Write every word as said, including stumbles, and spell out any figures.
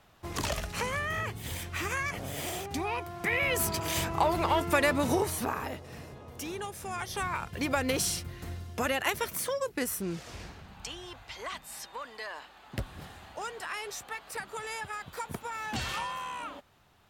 Du Biest! Augen auf bei der Berufswahl. Dino-Forscher? Lieber nicht. Boah, der hat einfach zugebissen. Die Platzwunde. Und ein spektakulärer Kopfball. Oh!